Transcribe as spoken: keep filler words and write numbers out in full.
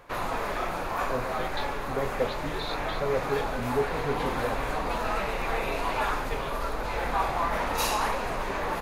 El text del pastís s'ha de fer amb gotes de xocolata.